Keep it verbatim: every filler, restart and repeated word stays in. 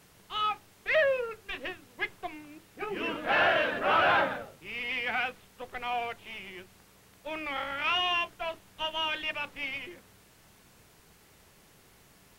are filled with his victims. You said it, brother. He has taken our cheese and robbed us of our liberty.